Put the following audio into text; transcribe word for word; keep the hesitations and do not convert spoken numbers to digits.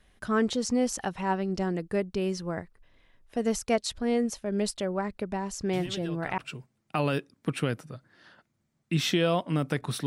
consciousness of having done a good day's work, for the sketch plans for Mister Wackerbass Mansion were... Ale počúvaj toto. Išiel na takú